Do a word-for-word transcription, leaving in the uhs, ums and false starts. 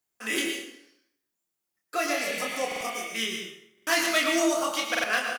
นี้ก็ยังเห็นทำตัวปกติดีใครจะไม่รู้ว่าเขาคิดแบบนั้น